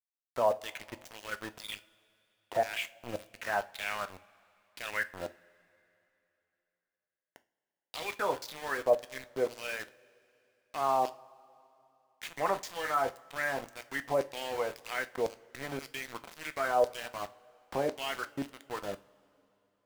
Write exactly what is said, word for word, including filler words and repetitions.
thought they could control everything and cash the cat cow and got away from it. I will tell a story about the N C double A. Uh, one of Troy and I's friends that we played ball with in high school, he ended up being recruited by Alabama, played wide receiver for them.